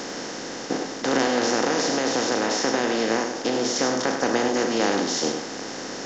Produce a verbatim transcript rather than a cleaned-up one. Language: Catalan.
Durant els darrers mesos de la seva vida inicià un tractament de diàlisi.